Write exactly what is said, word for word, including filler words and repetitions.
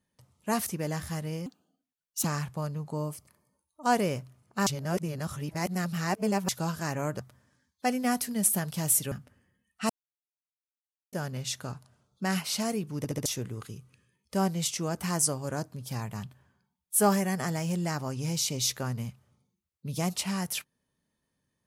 رفتی بالاخره؟ شهربانو گفت آره، اجنا دینا خریبتنم هر به لوشگاه قرار دادم ولی نتونستم کسی رو. دانشگاه محشری بود شلوغی. دانشجوها تظاهرات میکردن. ظاهرا علیه لوایح ششگانه. میگن چتر.